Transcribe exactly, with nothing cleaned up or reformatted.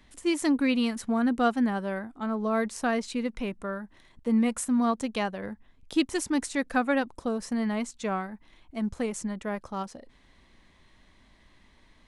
Place these ingredients one above another on a large size sheet of paper, then mix them well together. Keep this mixture covered up close in a nice jar and place in a dry closet.